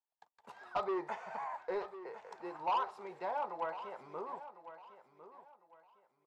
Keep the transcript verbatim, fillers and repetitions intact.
I mean, it, it, it locks me down to where I can't move.